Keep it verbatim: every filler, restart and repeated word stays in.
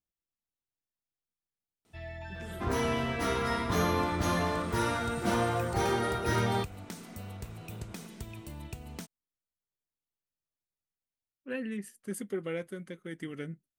Órale, está súper barato un taco de tiburón.